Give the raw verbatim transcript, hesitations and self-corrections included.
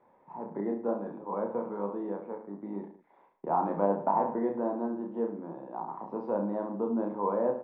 بحب جدا الهوايات الرياضية بشكل كبير. يعني بقت بحب جدا ان انزل جيم، يعني حاسسها ان هي من ضمن الهوايات